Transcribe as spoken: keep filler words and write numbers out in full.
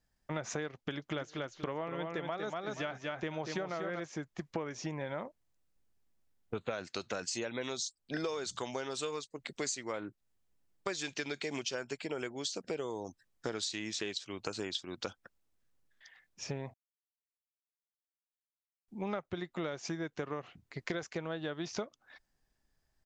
van a ser películas, películas probablemente, probablemente malas, malas ya, ya te emociona, te emociona ver ese tipo de cine, ¿no? Total, total. Sí, al menos lo ves con buenos ojos porque pues igual, pues yo entiendo que hay mucha gente que no le gusta, pero, pero sí, se disfruta, se disfruta. Sí. Una película así de terror que creas que no haya visto.